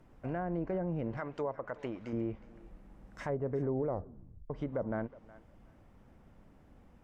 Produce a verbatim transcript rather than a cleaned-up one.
หน้านี้ก็ยังเห็นทำตัวปกติดีใครจะไปรู้หรอเขาคิดแบบนั้น